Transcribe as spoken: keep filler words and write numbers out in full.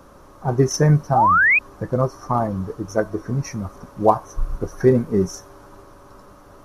At the same time, they cannot find the exact definition of what a feeling is.